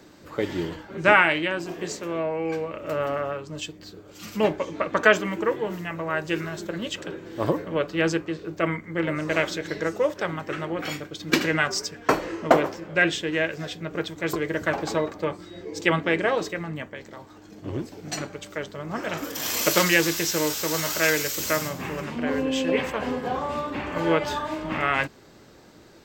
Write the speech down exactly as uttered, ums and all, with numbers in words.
входил? Да, я записывал, э, значит, ну, по, по каждому кругу у меня была отдельная страничка. Ага. Вот, я запис... там были номера всех игроков, там от одного, там, допустим, до тринадцати. Вот. Дальше я, значит, напротив каждого игрока писал, кто, с кем он поиграл и с кем он не поиграл. Uh-huh. Напротив каждого номера. Потом я записывал, кого направили Путану, кого направили Шерифа. Вот.